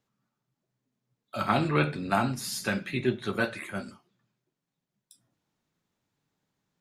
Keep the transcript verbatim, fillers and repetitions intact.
A hundred nuns stampeded the Vatican.